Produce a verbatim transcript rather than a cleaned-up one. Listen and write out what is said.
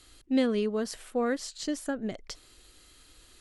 Millie was forced to submit.